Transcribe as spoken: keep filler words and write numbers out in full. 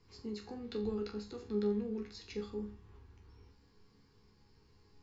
снять комнату город ростов на дону улица чехова